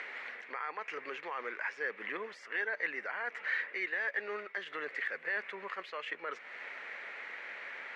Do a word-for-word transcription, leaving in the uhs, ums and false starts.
مع مطلب مجموعة من الأحزاب اليوم الصغيرة اللي دعات إلى أنه نأجلوا الانتخابات ومن خمسة وعشرين مارس